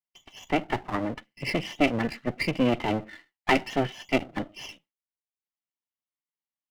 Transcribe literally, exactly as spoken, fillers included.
State Department issues statements repeating again types of statements.